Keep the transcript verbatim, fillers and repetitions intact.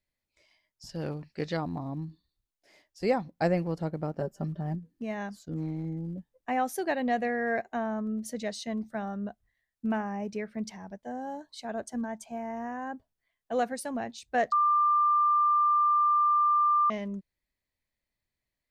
So good job, Mom. So yeah, I think we'll talk about that sometime. Yeah. Soon. I also got another um, suggestion from my dear friend Tabitha. Shout out to my Tab. I love her so much, but and